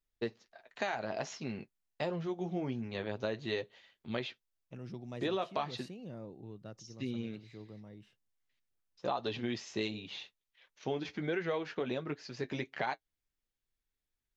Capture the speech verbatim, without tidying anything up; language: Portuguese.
Cara, assim, era um jogo ruim, a verdade é. Mas Era um jogo mais pela antigo, parte. assim? A, o data de lançamento Sim, do jogo é mais. sei lá, dois mil e seis. Foi um dos primeiros jogos que eu lembro que se você clicar